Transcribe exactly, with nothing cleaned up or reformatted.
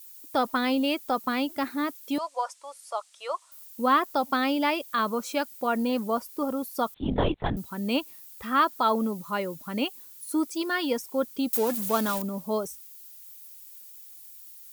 तपाईँले तपाईँकहाँ त्यो वस्तु सकियो वा तपाईँलाई आवश्यक पर्ने वस्तुहरू सकिँदैछन् भन्ने थाहा पाउनुभयो भने सूचीमा यसको टिपोट बनाउनुहोस्।